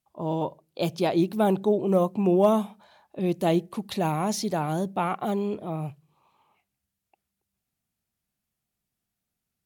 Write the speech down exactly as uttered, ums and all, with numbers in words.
og at jeg ikke var en god nok mor, øh, der ikke kunne klare sit eget barn. Og